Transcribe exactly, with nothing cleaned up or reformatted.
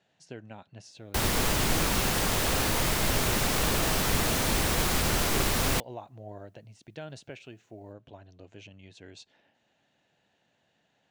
they're not necessarily a lot more that needs to be done, especially for blind and low vision users.